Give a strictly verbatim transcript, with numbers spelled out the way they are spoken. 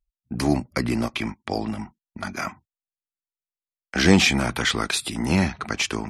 двум одиноким полным ногам. Женщина отошла к стене, к почтовым